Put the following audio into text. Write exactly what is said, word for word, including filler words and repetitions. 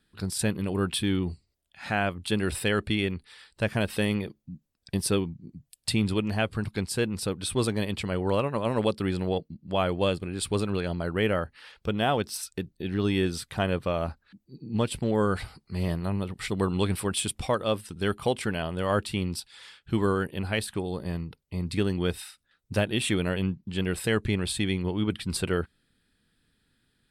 consent in order to have gender therapy and that kind of thing. And so teens wouldn't have parental consent, and so it just wasn't going to enter my world. I don't know. I don't know what the reason why it was, but it just wasn't really on my radar. But now it's it, it really is kind of uh, much more. Man, I'm not sure the word I'm looking for. It's just part of their culture now, and there are teens who are in high school and and dealing with that issue and are in gender therapy and receiving what we would consider